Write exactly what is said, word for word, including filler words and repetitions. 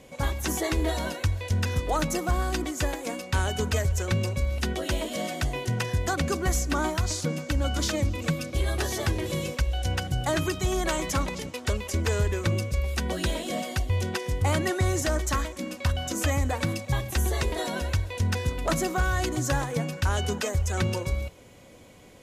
Back to sender. Whatever I desire, I go get them. Oh yeah, yeah. God go bless my hustle, you know go shame me. You know go shame me. Everything I touch, come to God. Oh yeah, yeah. Enemies attack, back to sender. Back to sender. Whatever I desire, I go get them.